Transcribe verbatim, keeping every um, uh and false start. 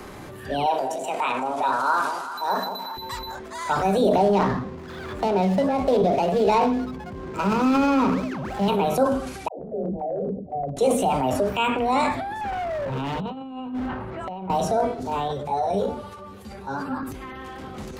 Ghê, một chiếc xe tải màu đỏ. Ơ? Có cái gì ở đây nhỉ? Xe máy xúc đã tìm được cái gì đây? À, xe máy xúc đã tìm thấy chiếc xe máy xúc khác nữa. À, xe máy xúc này tới. Ờ,